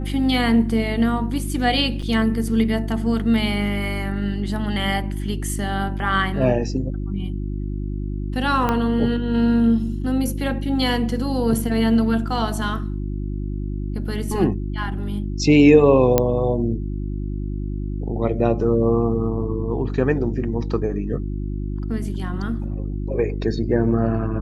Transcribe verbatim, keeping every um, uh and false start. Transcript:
Più niente, ne ho visti parecchi anche sulle piattaforme, mm, diciamo Netflix, eh, Prime. Eh sì. Però non, non mi ispira più niente. Tu stai vedendo qualcosa che potresti Mm. consigliarmi? Sì, io mm, ho guardato ultimamente un film molto carino, Come si chiama? un po' vecchio, si chiama